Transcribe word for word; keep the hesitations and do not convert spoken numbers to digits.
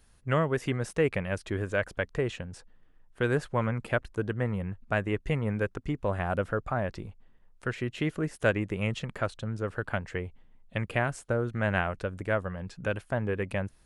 Nor was he mistaken as to his expectations, for this woman kept the dominion by the opinion that the people had of her piety, for she chiefly studied the ancient customs of her country, and cast those men out of the government that offended against